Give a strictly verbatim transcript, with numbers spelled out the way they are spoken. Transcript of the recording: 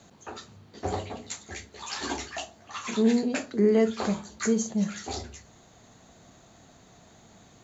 niletto песня